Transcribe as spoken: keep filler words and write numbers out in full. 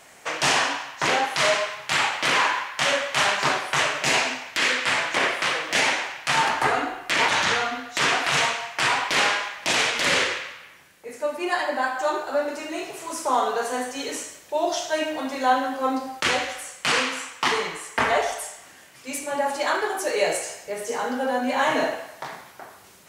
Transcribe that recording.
Jetzt kommt wieder eine Backjump, aber mit dem linken Fuß vorne. Das heißt, die ist hochspringen und die Landung kommt rechts, links, links, rechts. Diesmal darf die andere zuerst. Erst die andere, dann die eine.